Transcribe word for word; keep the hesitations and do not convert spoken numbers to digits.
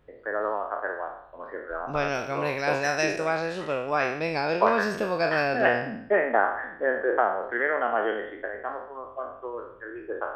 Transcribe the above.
pero lo vamos a hacer guay, como siempre. Vamos bueno, a hombre, claro, si haces tú va a ser súper guay. Venga, a ver cómo es este bocata de atún. Venga, empezamos. Primero una mayonesita. Necesitamos unos cuantos servicios